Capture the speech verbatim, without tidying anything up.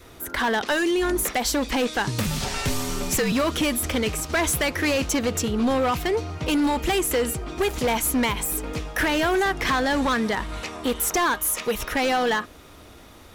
It's colour only on special paper, so your kids can express their creativity more often, in more places, with less mess. Crayola Colour Wonder. It starts with Crayola.